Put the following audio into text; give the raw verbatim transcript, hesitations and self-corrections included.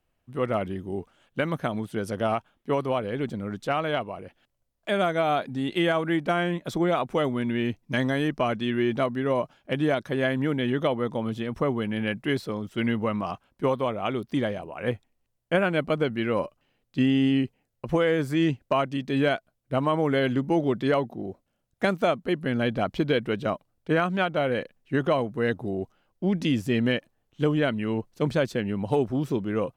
ပြောတာတွေကိုလက်မခံဘူးဆိုတဲ့စကားပြောသွားတယ်လို့ကျွန်တော်တို့ကြားလိုက်ရပါတယ်အဲ့ဒါကဒီအေယာဝတီတိုင်းအစိုးရအဖွဲ့ဝင်တွေနိုင်ငံရေးပါတီတွေတောက်ပြီးတော့အဲ့ဒီကခရိုင်မြို့နယ်ရွေးကောက်ပွဲကော်မရှင်အဖွဲ့ဝင်တွေနဲ့တွေ့ဆုံဆွေးနွေးပွဲမှာပြောသွားတာလို့သိလိုက်ရပါတယ်အဲ့ဒါနဲ့ပတ်သက်ပြီးတော့ဒီအဖွဲ့အစည်းပါတီတရက်ဒါမှမဟုတ်လဲလူပုဂ္ဂိုလ်တယောက်ကိုကန့်သတ်ပိတ်ပင်လိုက်တာဖြစ်တဲ့အတွက်ကြောင့်တရားမျှတတဲ့ရွေးကောက်ပွဲကိုဥတီစေမဲ့လောက်ရမျိုးဆုံးဖြတ်ချက်မျိုးမဟုတ်ဘူးဆိုပြီးတော့